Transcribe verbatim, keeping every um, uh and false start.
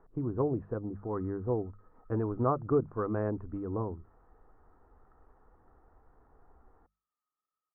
He was only seventy-four years old, and it was not good for a man to be alone.